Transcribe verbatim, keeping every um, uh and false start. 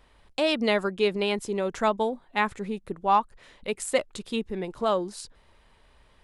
Abe never give Nancy no trouble after he could walk, except to keep him in clothes.